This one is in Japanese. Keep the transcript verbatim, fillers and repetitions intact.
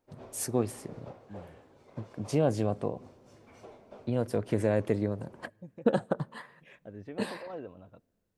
すごいっすよね。うん、じわじわと命を削られてるようなあと自分そこまででもなかっ